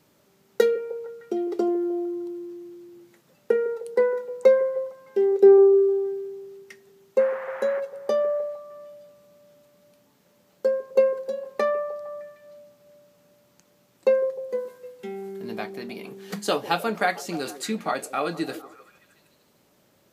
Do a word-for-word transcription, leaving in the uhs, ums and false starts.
And then back to the beginning. So have fun practicing those two parts. I would do the